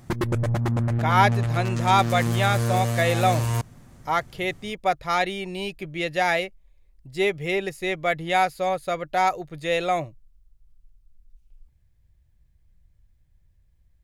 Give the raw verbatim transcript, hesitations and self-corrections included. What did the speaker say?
काज धन्धा बढ़िआँ सँ कयलहुँ आ खेती पथारी नीक बेजाए जे भेल से बढ़िआँ सँ सबटा उपजयलहुँ।